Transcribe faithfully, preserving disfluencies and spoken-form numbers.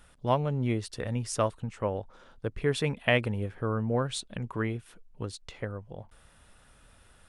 Long unused to any self-control, the piercing agony of her remorse and grief was terrible.